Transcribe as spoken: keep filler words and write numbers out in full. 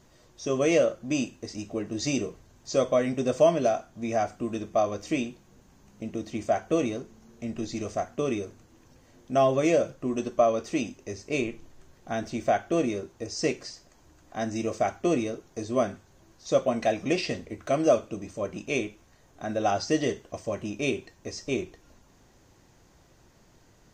So over here b is equal to zero. So according to the formula, we have two to the power three into three factorial into zero factorial. Now over here two to the power three is eight and three factorial is six and zero factorial is one. So upon calculation it comes out to be forty-eight and the last digit of forty-eight is eight.